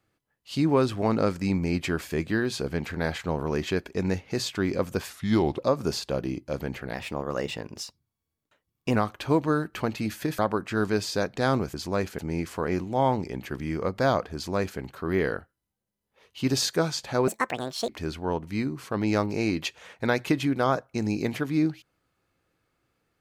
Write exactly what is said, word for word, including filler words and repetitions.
He was one of the major figures of international relationship in the history of the field of the study of international relations. In October twenty fifteen, Robert Jervis sat down with his life with me for a long interview about his life and career. He discussed how his upbringing shaped his worldview from a young age, and I kid you not, in the interview,